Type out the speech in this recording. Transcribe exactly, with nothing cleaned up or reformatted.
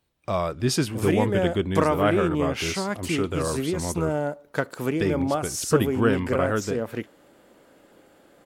Uh, this is the one bit of good news that I heard about this. I'm sure there are some other things, but it's pretty grim, but I heard that